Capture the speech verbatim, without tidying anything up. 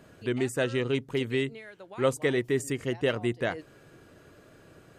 de messagerie privée lorsqu'elle était secrétaire d'État.